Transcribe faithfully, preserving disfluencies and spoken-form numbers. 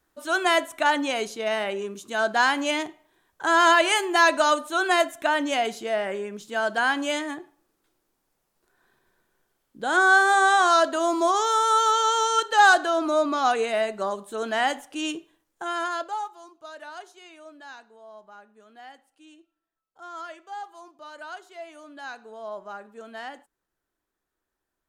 Córeczka niesie im śniadanie, a jednego córeczka niesie im śniadanie. Do domu, do domu mojego córeczki, a bowiem porosieją na głowach wiunecki. Oj, bowiem porosieją na głowach wiunecki.